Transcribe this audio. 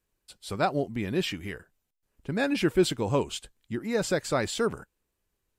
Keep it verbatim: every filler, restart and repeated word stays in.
so that won't be an issue here. To manage your physical host, your E S X i server,